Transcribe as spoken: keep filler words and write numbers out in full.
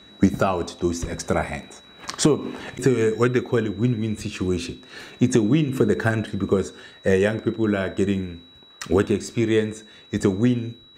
without those extra hands. So it's a, what they call a win-win situation. It's a win for the country because uh, young people are getting work experience. It's a win